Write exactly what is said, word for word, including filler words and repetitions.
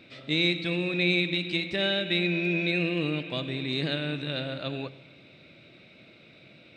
ائتوني بكتاب من قبل هذا أو